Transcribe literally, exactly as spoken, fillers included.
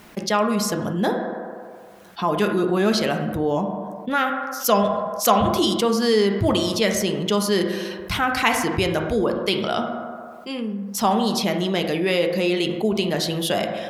焦虑什么呢？好，我就我又写了很多。那总总体就是不理一件事情，就是它开始变得不稳定了。嗯，从以前你每个月可以领固定的薪水，